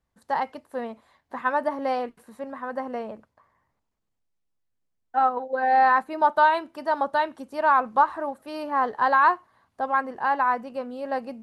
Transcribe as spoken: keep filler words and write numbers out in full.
شفتها اكيد في في حمادة هلال، في فيلم حمادة هلال. او في مطاعم كده، مطاعم كتيرة على البحر وفيها القلعة. طبعا القلعة دي جميلة جدا.